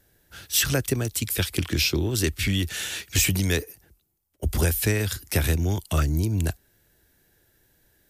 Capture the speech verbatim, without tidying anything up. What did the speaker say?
sur la thématique faire quelque chose. Et puis, je me suis dit, mais on pourrait faire carrément un hymne